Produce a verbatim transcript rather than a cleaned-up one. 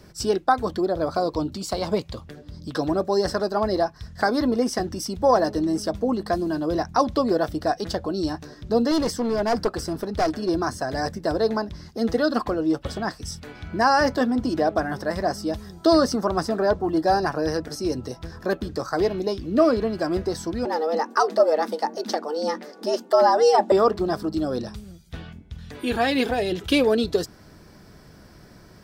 si el Paco estuviera rebajado con tiza y asbesto. Y como no podía ser de otra manera, Javier Milei se anticipó a la tendencia publicando una novela autobiográfica hecha con I A, donde él es un león alto que se enfrenta al tigre Massa, la gatita Bregman, entre otros coloridos personajes. Nada de esto es mentira, para nuestra desgracia, todo es información real publicada en las redes del presidente. Repito, Javier Milei no irónicamente subió una novela autobiográfica hecha con I A que es todavía peor que una frutinovela. Israel, Israel, qué bonito es.